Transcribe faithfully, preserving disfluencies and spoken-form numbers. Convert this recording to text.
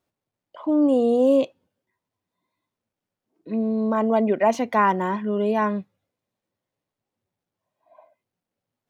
พรุ่งนี้ อืม มันวันหยุดราชการนะ รู้หรือยัง?